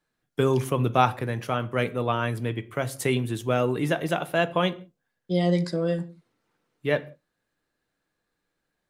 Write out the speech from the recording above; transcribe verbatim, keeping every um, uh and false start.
build from the back and then try and break the lines, maybe press teams as well. Is that is that a fair point? Yeah, I think so, yeah. Yep.